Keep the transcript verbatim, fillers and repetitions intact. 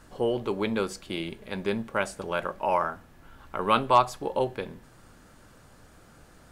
Hold the Windows key and then press the letter R. A run box will open.